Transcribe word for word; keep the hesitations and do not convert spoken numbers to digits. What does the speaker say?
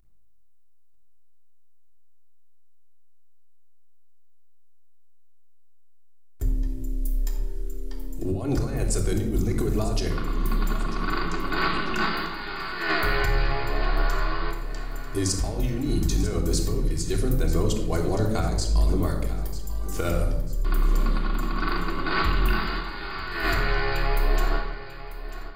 One glance at the new Liquid Logic is all you need to know this boat is different than most whitewater kayaks on the market. The